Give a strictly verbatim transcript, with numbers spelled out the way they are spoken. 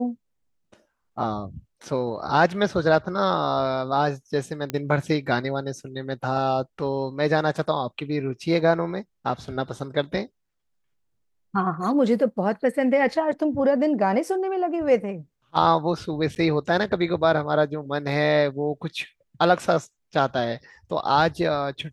हाँ। तो आज मैं सोच रहा था ना, आज जैसे मैं दिन भर से ही गाने वाने सुनने में था, तो मैं जानना चाहता हूँ आपकी भी रुचि है गानों में, आप सुनना पसंद करते हैं? हाँ हाँ, मुझे तो बहुत पसंद है। अच्छा, आज तुम पूरा दिन गाने सुनने में लगे हुए थे? हाँ, वो सुबह से ही होता है ना, कभी कभार हमारा जो मन है वो कुछ अलग सा चाहता है। तो आज अ,